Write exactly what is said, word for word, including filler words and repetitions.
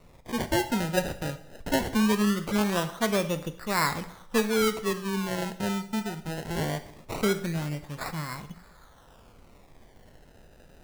The second verse, trusting within the general hubbub of the crowd, her words would remain unheeded by her, closing on at her side.